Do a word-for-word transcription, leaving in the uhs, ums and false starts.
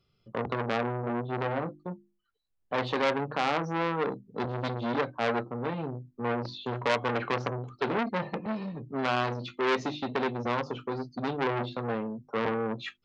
Então, trabalho direto. Aí chegava em casa, eu dividia a casa também, não existia cópia, mas conversava em português, né? Mas, tipo, eu ia assistir televisão, essas coisas, tudo em inglês também. Então, tipo,